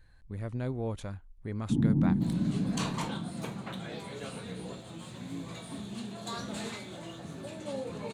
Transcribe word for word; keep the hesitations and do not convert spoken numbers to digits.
We have no water. We must go back.